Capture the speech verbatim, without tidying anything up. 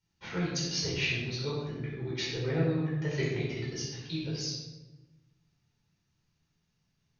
A freight station was opened which the railroad designated as Phoebus.